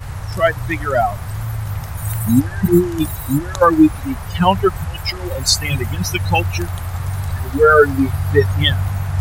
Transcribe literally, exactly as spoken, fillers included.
try to figure out where, do we, where are we to be countercultural and stand against the culture, and where are we fit in.